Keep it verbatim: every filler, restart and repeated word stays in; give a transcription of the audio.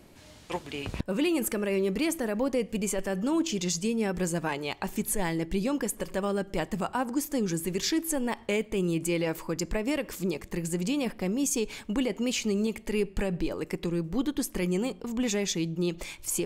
рублей. В Ленинском районе Бреста работает пятьдесят одно учреждение образования. Официально приемка стартовала пятого августа и уже завершится на этой неделе. В ходе проверок в некоторых заведениях комиссии были отмечены некоторые пробелы, которые будут устранены в ближайшие дни. Все